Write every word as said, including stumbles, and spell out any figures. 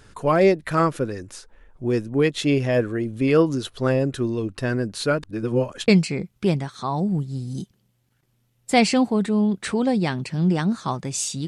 quiet confidence with which he had revealed his plan to Lieutenant Sutton 甚至变得毫无意义。在生活中，除了养成良好的习